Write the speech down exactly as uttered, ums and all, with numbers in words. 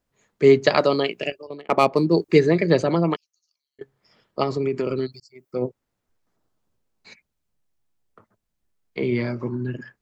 Beca atau naik travel, naik apapun tuh biasanya kerjasama sama langsung diturunin di situ. Iya bener.